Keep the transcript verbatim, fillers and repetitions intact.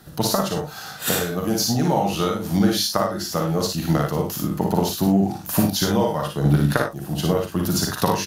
postacią. No więc nie może w myśl starych stalinowskich metod po prostu funkcjonować, powiem delikatnie, funkcjonować w polityce ktoś,